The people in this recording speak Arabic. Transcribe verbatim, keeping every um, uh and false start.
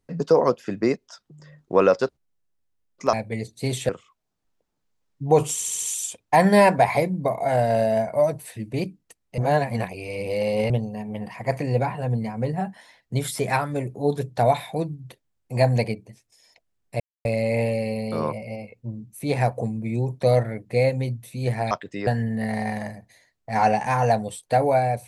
بتقعد في البيت ولا تطلع بلاي ستيشن؟ بص، انا بحب آه، اقعد في البيت. انا يعني من من الحاجات اللي بحلم اني اعملها، نفسي اعمل اوضه توحد جامده جدا. اه آه، فيها كمبيوتر جامد، فيها كتير. مثلاً، آه، على اعلى مستوى.